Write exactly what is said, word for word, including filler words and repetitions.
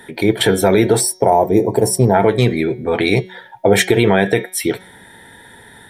Republiky převzaly do správy okresní národní výbory a veškerý majetek církve.